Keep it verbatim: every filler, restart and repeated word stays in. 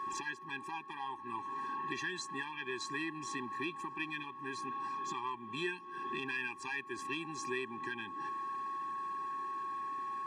Das heißt, mein Vater auch noch die schönsten Jahre des Lebens im Krieg verbringen hat müssen, so haben wir in einer Zeit des Friedens leben können.